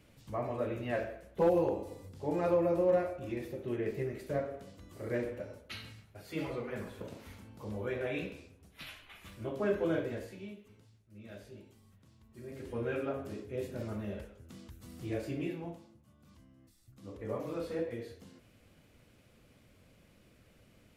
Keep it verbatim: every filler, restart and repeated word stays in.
Vamos a alinear todo con la dobladora y esta tubería tiene que estar recta. Así más o menos. Como ven ahí, no pueden poner ni así ni así. Tienen que ponerla de esta manera. Y así mismo, lo que vamos a hacer es